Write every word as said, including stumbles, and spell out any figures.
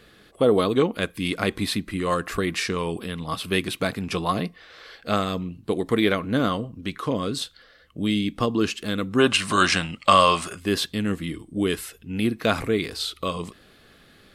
quite a while ago at the I P C P R trade show in Las Vegas back in July. Um, but we're putting it out now because we published an abridged version of this interview with Nirka Reyes of